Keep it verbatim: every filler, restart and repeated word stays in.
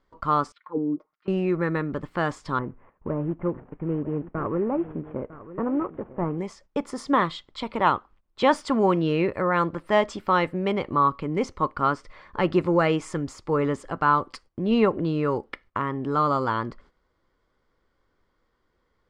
podcast called Do You Remember the First Time, where he talks to comedians about relationships. And I'm not just saying this, it's a smash. Check it out. Just to warn you, around the thirty-five minute mark in this podcast, I give away some spoilers about New York, New York and La La Land.